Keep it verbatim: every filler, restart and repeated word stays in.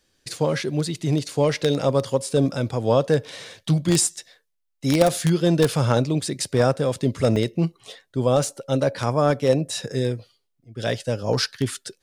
muss ich dich nicht vorstellen, aber trotzdem ein paar Worte. Du bist der führende Verhandlungsexperte auf dem Planeten. Du warst Undercover-Agent äh, im Bereich der Rauschgift,